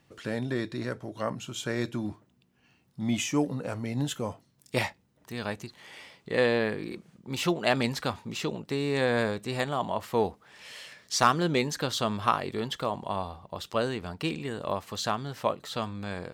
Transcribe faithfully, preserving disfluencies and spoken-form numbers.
planlagde det her program, så sagde du, mission er mennesker. Ja, det er rigtigt. Øh, mission er mennesker. Mission, det, det handler om at få samlet mennesker, som har et ønske om at, at sprede evangeliet, og få samlet folk, som,